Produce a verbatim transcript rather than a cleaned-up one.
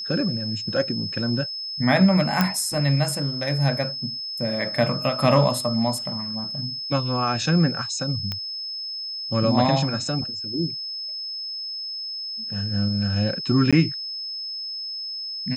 غالبا يعني، مش متأكد من الكلام ده. مع انه من احسن الناس اللي لقيتها جت كر- كرؤساء مصر عامة. ما هو عشان من أحسنهم، هو لو ما كانش من اه. أحسنهم كان سابوه. يعني هيقتلوه ليه؟